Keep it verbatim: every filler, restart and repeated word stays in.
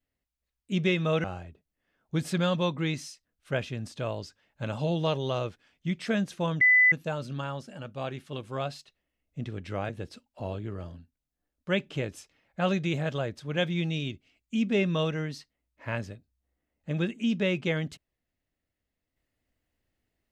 eBay Motorride. With some elbow grease, fresh installs, and a whole lot of love, you transformed one hundred thousand miles and a body full of rust into a drive that's all your own. Brake kits, L E D headlights, whatever you need, eBay Motors has it. And with eBay Guarantee,